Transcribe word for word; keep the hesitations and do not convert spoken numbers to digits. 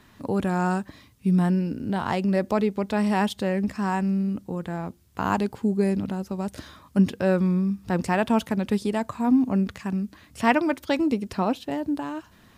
oder wie man eine eigene Bodybutter herstellen kann oder Badekugeln oder sowas. Und ähm, beim Kleidertausch kann natürlich jeder kommen und kann Kleidung mitbringen, die getauscht werden darf.